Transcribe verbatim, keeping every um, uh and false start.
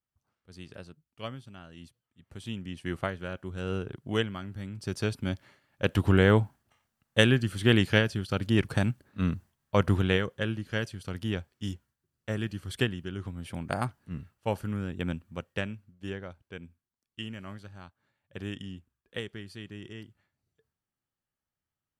Præcis, altså drømmescenariet i, i, på sin vis ville jo faktisk være, at du havde uendelig mange penge til at teste med, at du kunne lave alle de forskellige kreative strategier, du kan, mm. og du kan lave alle de kreative strategier i alle de forskellige billedkombinationer, der er, mm. for at finde ud af, jamen, hvordan virker den ene annonce her? Er det i A, B, C, D, E?